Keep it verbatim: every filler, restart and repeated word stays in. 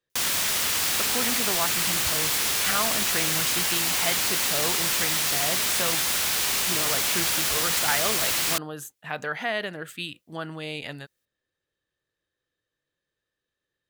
According to the Washington Post, Hal and Train were sleeping head to toe in Train's bed. So, you know, like true sleepover style, like one was had their head and their feet one way and then